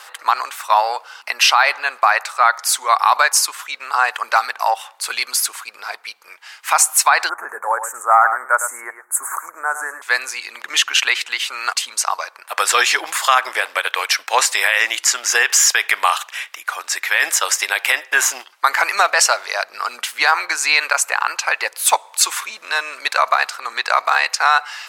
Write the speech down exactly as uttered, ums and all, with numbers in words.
Mann und Frau entscheidenden Beitrag zur Arbeitszufriedenheit und damit auch zur Lebenszufriedenheit bieten. Fast zwei Drittel der Deutschen sagen, dass sie zufriedener sind, wenn sie in gemischtgeschlechtlichen Teams arbeiten. Aber solche Umfragen werden bei der Deutschen Post D H L nicht zum Selbstzweck gemacht. Die Konsequenz aus den Erkenntnissen: Man kann immer besser werden. Und wir haben gesehen, dass der Anteil der Z O P-zufriedenen Mitarbeiterinnen und Mitarbeiter